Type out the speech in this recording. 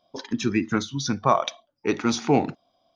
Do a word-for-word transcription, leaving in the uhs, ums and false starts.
into the translucent part, it transformed.